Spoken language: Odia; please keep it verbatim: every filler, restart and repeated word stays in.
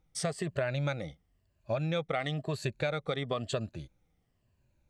ରାକ୍ଷସୀ ପ୍ରାଣୀମାନେ ଅନ୍ୟ ପ୍ରାଣୀଙ୍କୁ ଶିକାର କରି ବଞ୍ଚନ୍ତି।